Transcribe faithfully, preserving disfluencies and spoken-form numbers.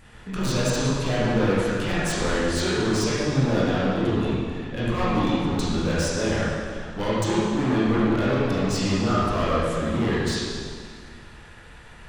It possessed a vocabulary for cat swearing certainly second to that out of Italy, and probably equal to the best there, while Duke remembered other things he had not thought of for years.